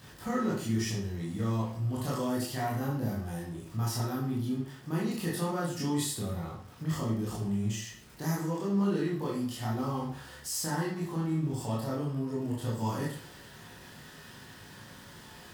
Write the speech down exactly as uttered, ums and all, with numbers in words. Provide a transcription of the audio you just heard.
پرلوکیوشنری یا متقاعد کردن در معنی. مثلا میگیم من یک کتاب از جویس دارم، میخوای بخونیش؟ در واقع ما داریم با این کلام سعی میکنیم مخاطبمون رو متقاعد